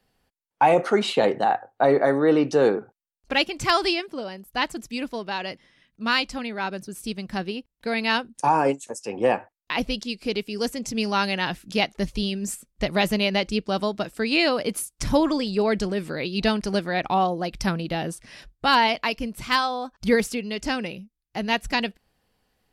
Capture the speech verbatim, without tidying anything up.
I appreciate that. I, I really do. But I can tell the influence. That's what's beautiful about it. My Tony Robbins was Stephen Covey growing up. Ah, interesting. Yeah. I think you could, if you listen to me long enough, get the themes that resonate in that deep level. But for you, it's totally your delivery. You don't deliver at all like Tony does. But I can tell you're a student of Tony. And that's kind of